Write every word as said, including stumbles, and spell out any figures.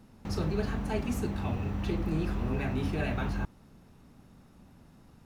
ส่วนที่ประทับใจที่สุดของทริปนี้ของโรงแรมนี้คืออะไรบ้างครับ